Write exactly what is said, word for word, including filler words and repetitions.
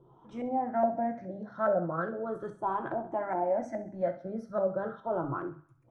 Junior Robert Lee Holloman was the son of Darius and Beatrice Vaughan Holloman.